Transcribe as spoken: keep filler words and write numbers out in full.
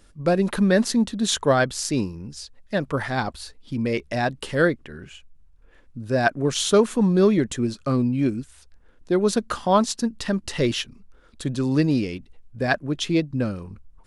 But in commencing to describe scenes, and perhaps he may add characters, that were so familiar to his own youth, there was a constant temptation to delineate that which he had known